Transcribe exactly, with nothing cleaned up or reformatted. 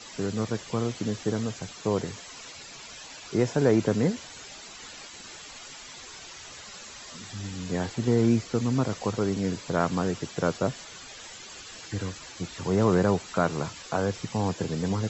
pero no recuerdo quiénes eran los actores. ¿Ella sale ahí también? Ya, sí le he visto, no me recuerdo bien el trama de qué trata, pero voy a volver a buscarla, a ver si cuando terminemos de